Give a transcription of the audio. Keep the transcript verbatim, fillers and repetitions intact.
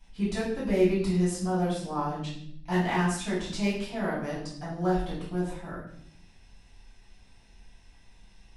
He took the baby to his mother's lodge and asked her to take care of it and left it with her.